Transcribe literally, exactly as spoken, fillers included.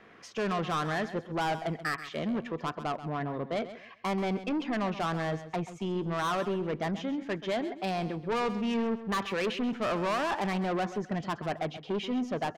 external genres with love and action, which we'll talk about more in a little bit. And then internal genres, I see morality, redemption for Jim, and worldview, maturation for Aurora. And I know Leslie's going to talk about education, so that's